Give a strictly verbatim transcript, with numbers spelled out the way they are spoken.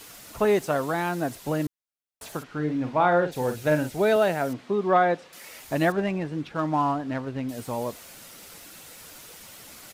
Clearly it's Iran that's blaming us for creating a virus, or it's Venezuela having food riots, and everything is in turmoil and everything is all up